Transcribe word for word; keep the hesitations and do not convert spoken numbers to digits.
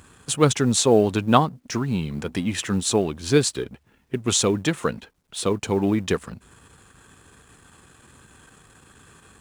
This Western soul did not dream that the Eastern soul existed. It was so different, so totally different.